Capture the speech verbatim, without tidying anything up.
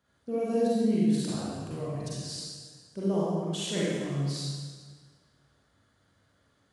There are those new style of barometers, the long, straight ones.